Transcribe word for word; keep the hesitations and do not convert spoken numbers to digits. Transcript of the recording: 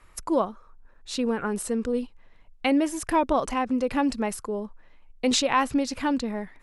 School, she went on simply, and Missus Carr-Boldt happened to come to my school, and she asked me to come to her.